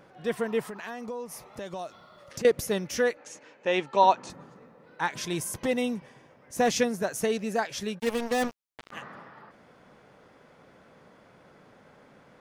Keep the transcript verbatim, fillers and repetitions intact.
different, different angles. They've got tips and tricks. They've got actually spinning sessions that Saeed is actually giving them.